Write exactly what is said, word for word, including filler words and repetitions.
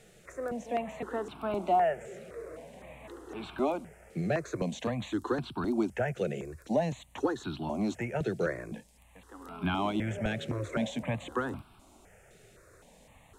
Maximum Strength Sucret Spray does. Tastes good. Maximum Strength Sucret Spray with Diclonine lasts twice as long as the other brand. Now I use Maximum Strength Sucret Spray.